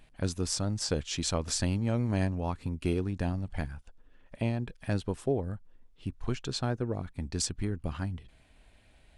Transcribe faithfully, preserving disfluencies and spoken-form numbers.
As the sun set, she saw the same young man walking gaily down the path, and, as before, he pushed aside the rock and disappeared behind it.